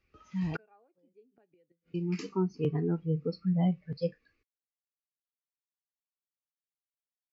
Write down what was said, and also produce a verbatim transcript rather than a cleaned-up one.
Que no se consideran los riesgos fuera del proyecto.